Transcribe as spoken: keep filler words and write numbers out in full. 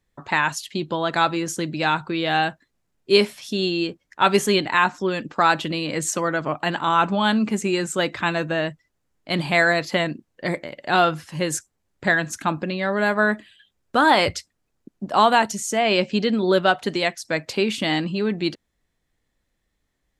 past people, like obviously Byakuya, if he obviously an affluent progeny is sort of a, an odd one because he is like kind of the inheritant of his parents' company or whatever. But all that to say, if he didn't live up to the expectation, he would be